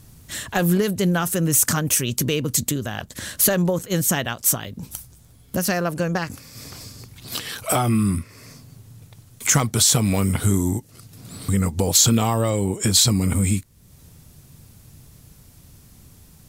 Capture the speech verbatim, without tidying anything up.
I've lived enough in this country to be able to do that. So I'm both inside, outside. That's why I love going back. Um, Trump is someone who, you know, Bolsonaro is someone who he